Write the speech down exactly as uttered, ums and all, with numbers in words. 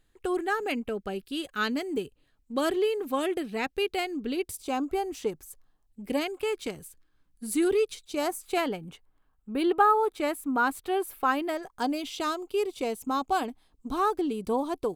ટૂર્નામેન્ટો પૈકી આનંદે Berlin world rapid and blitz championships, Grenke chess, જ્યુરિચ chess challenge, Bilbao chess masters final અને Shamkir ચેસમાં પણ ભાગ લીધો હતો.